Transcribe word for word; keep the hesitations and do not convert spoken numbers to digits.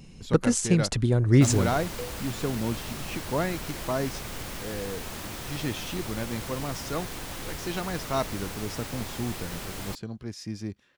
But this seems to be unreasonable. Samurai e o seu Node de Bitcoin que faz é, digestivo, né, da informação para que seja mais rápida toda essa consulta, né, para que você não precise